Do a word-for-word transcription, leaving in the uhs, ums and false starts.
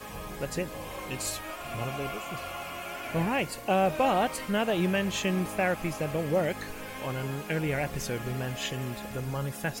that's it. It's none of their business. Alright, uh, but now that you mentioned therapies that don't work, on an earlier episode we mentioned the manifesto